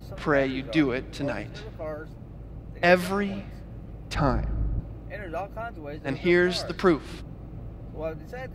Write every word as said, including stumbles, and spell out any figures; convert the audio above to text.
pray you do it tonight. Every time. And here's the proof.